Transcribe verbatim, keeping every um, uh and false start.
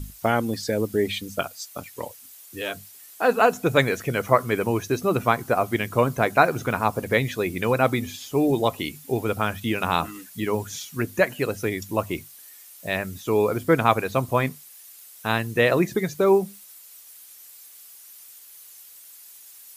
family celebrations, that's that's rotten. Yeah. That's the thing that's kind of hurt me the most. It's not the fact that I've been in contact. That was going to happen eventually, you know, and I've been so lucky over the past year and a half, mm. you know, ridiculously lucky. Um, so it was bound to happen at some point. And uh, at least we can still